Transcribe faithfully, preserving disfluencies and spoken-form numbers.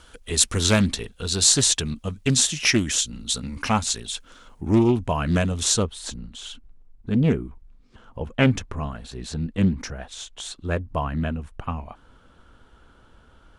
is presented as a system of institutions and classes ruled by men of substance. The new, of enterprises and interests led by men of power.